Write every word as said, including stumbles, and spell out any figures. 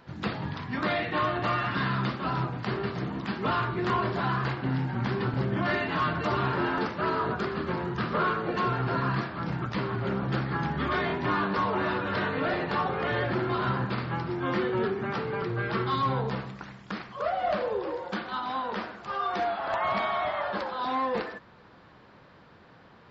You ain't nothing but a house dog, rocking all the time. You ain't nothing but a house dog, rocking all the time. You ain't got no heaven and you ain't no friend of mine. Oh, woo, oh, oh, oh.